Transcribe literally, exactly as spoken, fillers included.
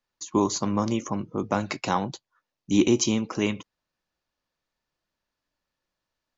withdraw some money from her bank account, the A T M claimed